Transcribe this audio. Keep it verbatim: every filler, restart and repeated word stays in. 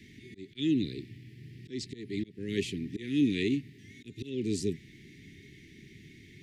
the only peacekeeping operation, the only upholders of